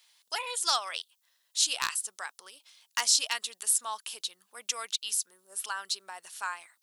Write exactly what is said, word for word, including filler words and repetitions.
"Where's Laurie?" she asked abruptly, as she entered the small kitchen where George Eastman was lounging by the fire.